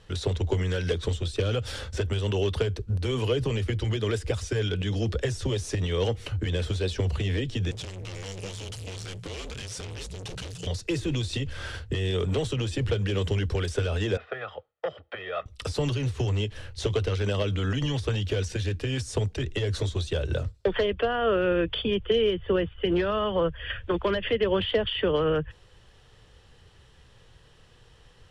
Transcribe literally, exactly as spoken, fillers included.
Le centre communal d'action sociale. Cette maison de retraite devrait en effet tomber dans l'escarcelle du groupe S O S Senior, une association privée qui détient de nombreux autres EHPAD et services dans toute la France. Et ce dossier, et dans ce dossier plane bien entendu pour les salariés l'affaire Orpea. Sandrine Fournier, secrétaire générale de l'Union syndicale C G T, Santé et Action sociale. On ne savait pas euh, qui était S O S Senior, euh, donc on a fait des recherches sur... Euh